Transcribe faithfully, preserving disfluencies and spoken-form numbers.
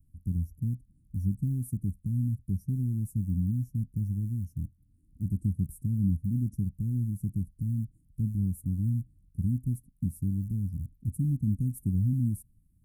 перешкод, життя у святих тайнах поширювалося вільніше та жвавіше. У таких обставинах люди черпали зі святих тайн та благословень кріпость і силу Божу. У цьому контексті вагомо є